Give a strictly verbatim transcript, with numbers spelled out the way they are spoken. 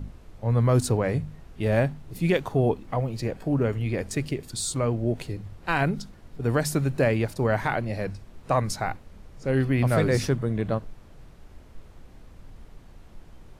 on the motorway, yeah, if you get caught, I want you to get pulled over and you get a ticket for slow walking. And for the rest of the day, you have to wear a hat on your head. Dunce hat. So everybody knows. I think they should bring the dun